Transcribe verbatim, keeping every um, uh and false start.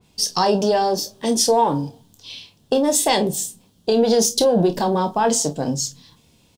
ideas, and so on. In a sense, images too become our participants.